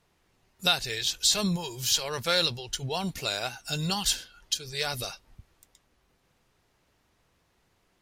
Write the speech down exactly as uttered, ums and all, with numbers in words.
That is, some moves are available to one player and not to the other.